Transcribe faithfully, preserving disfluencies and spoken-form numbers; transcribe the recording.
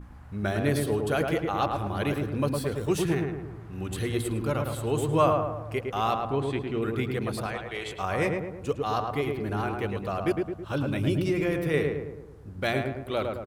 میں نے سوچا کہ آپ ہماری خدمت سے خوش ہیں۔ مجھے یہ سن کر افسوس ہوا کہ آپ کو سیکیورٹی کے مسائل پیش آئے جو آپ کے اطمینان کے مطابق حل نہیں کیے گئے تھے۔ Bank clerk